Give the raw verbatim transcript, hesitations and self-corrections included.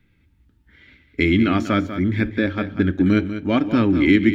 එයින් ආසාදිතින් හැත්තෑ හත් දෙනෙකුම වාර්තා වූයේ